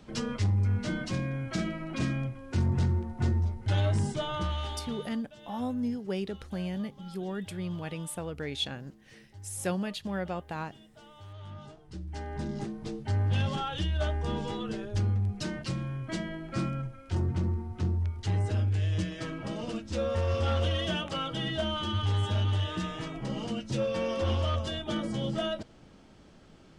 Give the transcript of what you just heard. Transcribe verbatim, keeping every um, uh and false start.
To an all-new way to plan your dream wedding celebration. So much more about that.